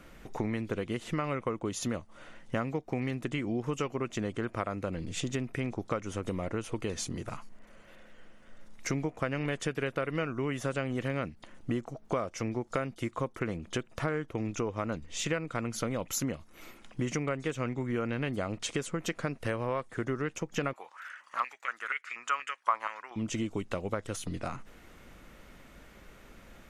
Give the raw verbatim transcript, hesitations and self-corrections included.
국민들에게 희망을 걸고 있으며 양국 국민들이 우호적으로 지내길 바란다는 시진핑 국가주석의 말을 소개했습니다. 중국 관영 매체들에 따르면 루 이사장 일행은 미국과 중국 간 디커플링, 즉 탈동조화는 실현 가능성이 없으며 미중 관계 전국위원회는 양측의 솔직한 대화와 교류를 촉진하고 양국 관계를 긍정적 방향으로 움직이고 있다고 밝혔습니다.